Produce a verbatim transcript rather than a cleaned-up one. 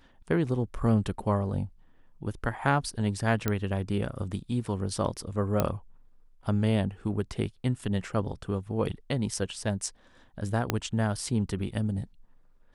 very little prone to quarreling, with perhaps an exaggerated idea of the evil results of a row, a man who would take infinite trouble to avoid any such sense as that which now seemed to be imminent.